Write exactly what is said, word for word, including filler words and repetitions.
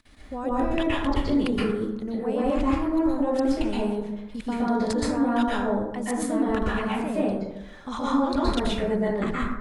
Wandering out in evening, and away back in one corner of the cave, he found a little round hole, as the magpie had said. A hole not much bigger than an apple.